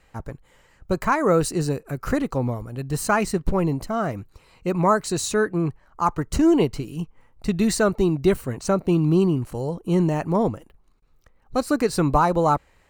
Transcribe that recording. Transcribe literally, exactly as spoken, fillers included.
happen. But Kairos is a, a critical moment, a decisive point in time. It marks a certain opportunity to do something different, something meaningful in that moment. Let's look at some Bible opportunities